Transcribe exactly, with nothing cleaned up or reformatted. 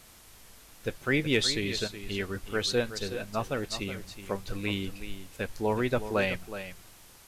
The previous season he represented another team from the league, the Florida Flame.